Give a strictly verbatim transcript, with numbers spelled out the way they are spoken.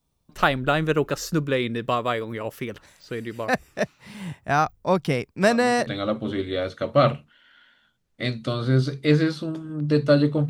timeline vi råkar snubbla in i bara varje gång jag har fel. Så är det ju bara... ja, okej. Okay. Men... Eh... tenga la posibilidad de escapar. Entonces, ese es un detalle